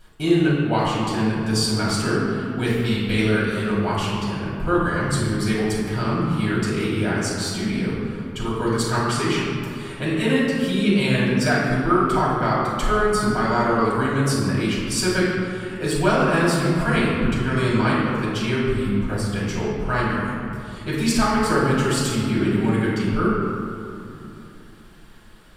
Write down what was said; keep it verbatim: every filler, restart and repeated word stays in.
in Washington this semester with the Baylor in Washington program, so he was able to come here to A E I's studio to record this conversation. And in it, he and Zach Cooper talk about deterrence and bilateral agreements in the Asia Pacific, as well as Ukraine, particularly in light of the G O P presidential primary. If these topics are of interest to you and you want to go deeper,